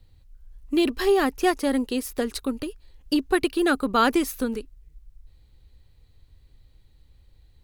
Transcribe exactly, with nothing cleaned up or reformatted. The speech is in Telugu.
నిర్భయ అత్యాచారం కేసు తలుచుకుంటే ఇప్పటికీ నాకు బాధేస్తుంది.